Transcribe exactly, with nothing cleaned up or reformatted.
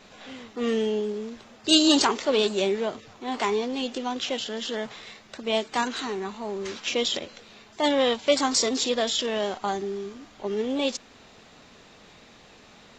嗯，印印象特别炎热，因为感觉那个地方确实是特别干旱，然后缺水。但是非常神奇的是，嗯，我们那。